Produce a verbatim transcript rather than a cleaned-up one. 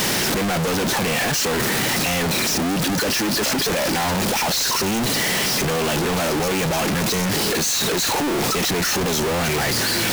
Then my brother put in effort, and we, we got to reap the fruits of that. Now the house is clean, you know, like we don't gotta worry about nothing. It's it's cool. We get to make food as well, and like